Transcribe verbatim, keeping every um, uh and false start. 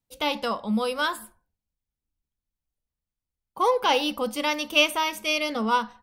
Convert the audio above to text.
いきたいと思います。今回こちらに掲載しているのは